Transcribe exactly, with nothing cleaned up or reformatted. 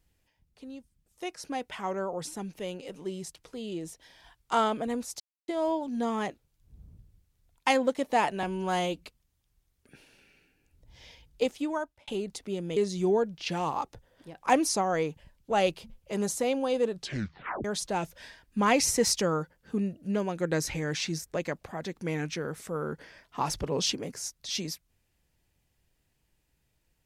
Can you fix my powder or something at least, please? Um, and I'm still not, I look at that and I'm like, if you are paid to be a maid, it is your job. Yep. I'm sorry. Like, in the same way that it takes hair stuff, my sister, who no longer does hair, she's like a project manager for hospitals. She makes, she's